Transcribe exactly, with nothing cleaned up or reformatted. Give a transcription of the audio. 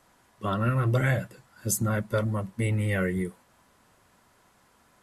Banana bread! A sniper might be near you.